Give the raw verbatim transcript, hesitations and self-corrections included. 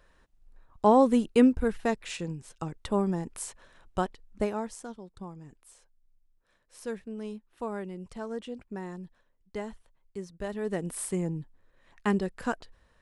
All the imperfections are torments, but they are subtle torments. Certainly, for an intelligent man, death is better than sin, and a cut